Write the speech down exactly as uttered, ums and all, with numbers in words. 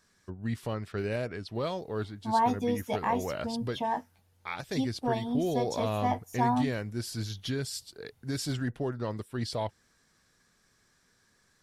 a refund for that as well, or is it just going to be for O S? But I think it's pretty cool. Um, and again, this is just this is reported on the Free Software